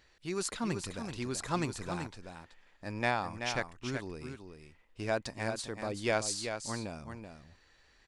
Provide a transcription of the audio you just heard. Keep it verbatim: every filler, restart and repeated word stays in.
He was coming to that. He was coming to that. And now, checked brutally, he had to answer by yes or no.